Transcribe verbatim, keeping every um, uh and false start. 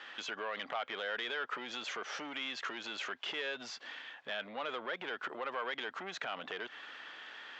are growing in popularity. There are cruises for foodies, cruises for kids, and one of the regular, one of our regular cruise commentators